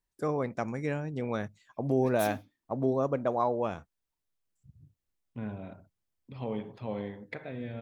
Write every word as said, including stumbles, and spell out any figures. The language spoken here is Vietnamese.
có quan tâm mấy cái đó, nhưng mà ông buôn là ông buôn ở bên Đông Âu à. À, hồi hồi cách đây